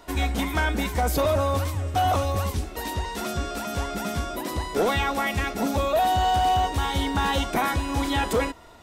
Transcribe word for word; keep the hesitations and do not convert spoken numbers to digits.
Kimambi kasoro oh. Oya wana kuo mai mai kangunya twen